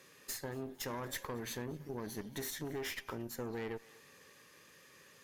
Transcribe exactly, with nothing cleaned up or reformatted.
His son George Curzon was a distinguished Conservative.